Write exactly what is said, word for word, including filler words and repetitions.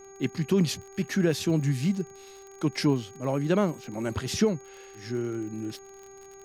est plutôt une spéculation du vide qu'autre chose. Alors évidemment, c'est mon impression. Je ne